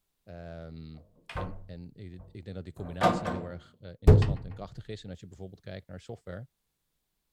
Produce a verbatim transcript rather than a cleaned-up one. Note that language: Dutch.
Um, en en ik, ik denk dat die combinatie heel erg uh, interessant en krachtig is. En als je bijvoorbeeld kijkt naar software,